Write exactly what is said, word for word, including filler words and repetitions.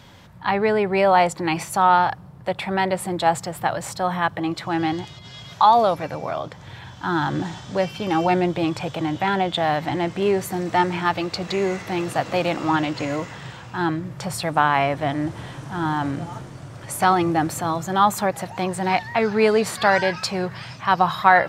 I really realized and I saw the tremendous injustice that was still happening to women all over the world, um, with you know women being taken advantage of and abused, and them having to do things that they didn't want to do um, to survive, and um, selling themselves and all sorts of things. And I, I really started to have a heart